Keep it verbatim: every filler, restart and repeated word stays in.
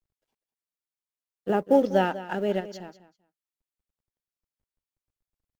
Lapur da aberatsa.